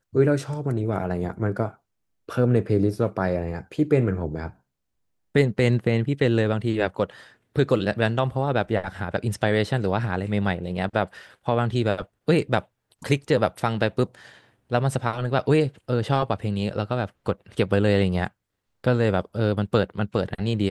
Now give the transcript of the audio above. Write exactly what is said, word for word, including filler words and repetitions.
เฮ้ยเราชอบอันนี้ว่ะอะไรเงี้ยมันก็เพิ่มในเพลย์ลิสต์เราไปอะไรเงี้ยพี่เป็นเหมือนผมไหมครับเป็นเป็นเป็นพี่เป็นเลยบางทีแบบกดเพื่อกดแรนดอมเพราะว่าแบบอยากหาแบบอินสปิเรชันหรือว่าหาอะไรใหม่ๆอะไรเงี้ยแบบพอบางทีแบบเอ้ยแบบคลิกเจอแบบฟังไปปุ๊บแล้วมันสักพักนึกว่าเอ้ยเออชอบแบบเพลงนี้แล้วก็แบบกดเก็บไว้เลยอะไรเงี้ยก็เลยแบบเออมันเปิดมันเปิดอันนี้ดี